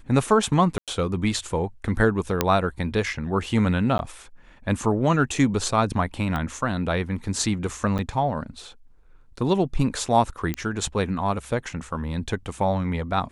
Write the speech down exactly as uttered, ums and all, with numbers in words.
In the first month or so, the beast folk, compared with their latter condition, were human enough, and for one or two besides my canine friend, I even conceived a friendly tolerance. The little pink sloth creature displayed an odd affection for me and took to following me about